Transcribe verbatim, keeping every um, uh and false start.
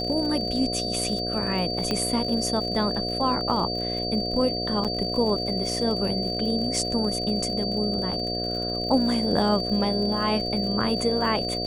"Oh, my beauties," he cried, as he sat himself down afar off, and poured out the gold and the silver and the gleaming stones into the moonlight. "Oh, my love, my life, and my delight!"